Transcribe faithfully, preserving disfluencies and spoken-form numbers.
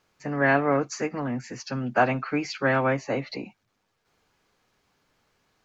and railroad signalling system that increased railway safety.